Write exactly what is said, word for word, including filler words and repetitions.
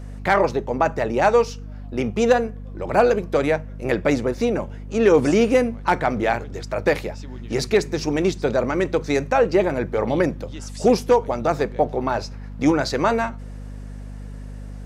carros de combate aliados le impidan lograr la victoria en el país vecino y le obliguen a cambiar de estrategia. Y es que este suministro de armamento occidental llega en el peor momento, justo cuando hace poco más de una semana